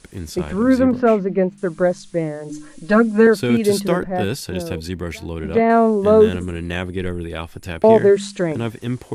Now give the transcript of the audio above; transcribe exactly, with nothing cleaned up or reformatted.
inside. They threw themselves against their breastbands, dug their so feet into the path. So to start this, I just have ZBrush loaded up, down, and then I'm going to navigate over to the Alpha tab all here, their strength. And I've imported